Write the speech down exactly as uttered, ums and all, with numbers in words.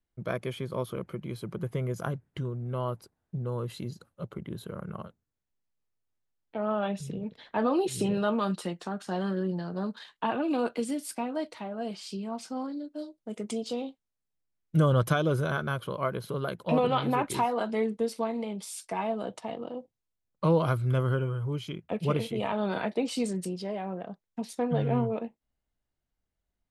back if she's also a producer. But the thing is, I do not know if she's a producer or not. Oh, I see. I've only seen Yeah. them on TikTok, so I don't really know them. I don't know. Is it Skylar Tyler? Is she also one of them? Like a D J? No, no, Tyler's an actual artist. So like all No, the not not music is. Tyler. There's this one named Skylar Tyler. Oh, I've never heard of her. Who is she? What is Okay, she? yeah, I don't know. I think she's a D J. I don't know. I'm like, Mm. oh,